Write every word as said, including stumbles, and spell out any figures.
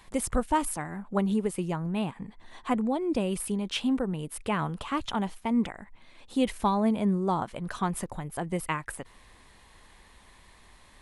This professor, when he was a young man, had one day seen a chambermaid's gown catch on a fender. He had fallen in love in consequence of this accident.